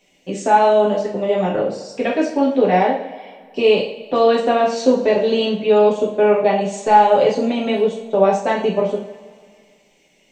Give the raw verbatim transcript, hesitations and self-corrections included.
no sé cómo llamarlos, creo que es cultural, que todo estaba súper limpio, súper organizado, eso me, me gustó bastante y por supuesto